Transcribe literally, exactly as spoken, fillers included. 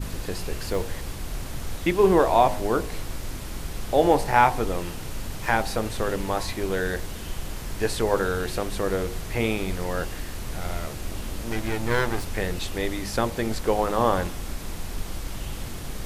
statistics. So people who are off work, almost half of them have some sort of muscular disorder or some sort of pain, or uh, maybe a nerve is pinched, maybe something's going on.